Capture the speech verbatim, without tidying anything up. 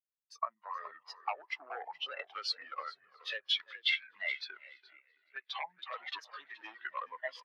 Anwalt, Autor und so etwas wie ein ChatGPT-Native. Mit Tom teile ich das Privileg in einer